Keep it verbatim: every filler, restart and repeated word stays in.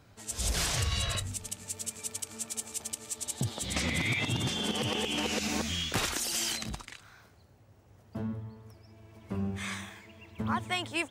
I think you've